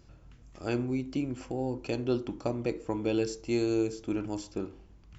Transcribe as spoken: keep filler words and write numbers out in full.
I Am waiting For Kendell to Come Back from Balestier Student Hostel